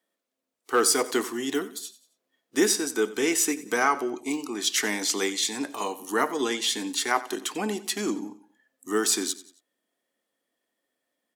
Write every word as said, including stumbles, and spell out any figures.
Perceptive readers, this is the Basic Bible English translation of Revelation chapter twenty-two, verses